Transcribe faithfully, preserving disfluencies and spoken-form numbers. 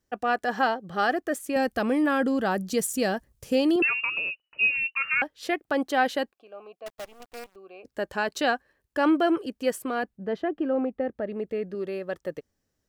जलप्रपातः भारतस्य तमिळुनाडुराज्यस्य थेनि षट्पञ्चाशत् किलोमीटर् परिमिते दूरे तथा च कम्बम् इत्यस्मात् दश किलोमीटर् परिमिते दूरे वर्तते।